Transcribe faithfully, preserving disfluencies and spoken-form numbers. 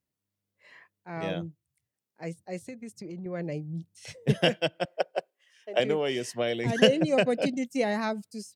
Yeah. Um, I I say this to anyone I meet. and, I know why you're smiling. and any opportunity I have to